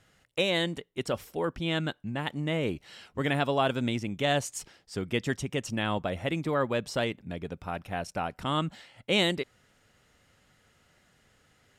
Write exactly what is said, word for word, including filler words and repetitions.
And it's a four p.m. matinee. We're going to have a lot of amazing guests, so get your tickets now by heading to our website, mega the podcast dot com. And